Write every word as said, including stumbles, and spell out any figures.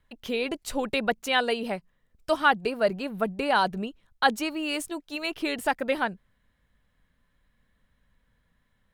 ਇਹ ਖੇਡ ਛੋਟੇ ਬੱਚਿਆਂ ਲਈ ਹੈ। ਤੁਹਾਡੇ ਵਰਗੇ ਵੱਡੇ ਆਦਮੀ ਅਜੇ ਵੀ ਇਸ ਨੂੰ ਕਿਵੇਂ ਖੇਡ ਸਕਦੇ ਹਨ?